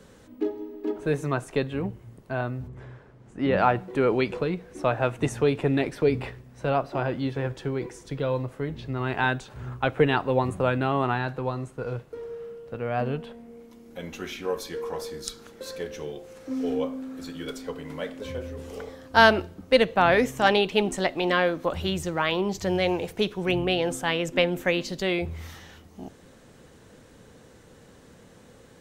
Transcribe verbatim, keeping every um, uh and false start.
So this is my schedule. Um, yeah, I do it weekly. So I have this week and next week set up. So I usually have two weeks to go on the fridge, and then I add, I print out the ones that I know, and I add the ones that are that are added. And Trish, you're obviously across his schedule, or is it you that's helping make the schedule? Or? Um, bit of both. I need him to let me know what he's arranged, and then if people ring me and say, is Ben free to do